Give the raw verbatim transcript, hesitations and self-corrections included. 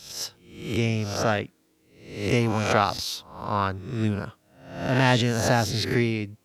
games like day one drops on Luna. Imagine Assassin's Creed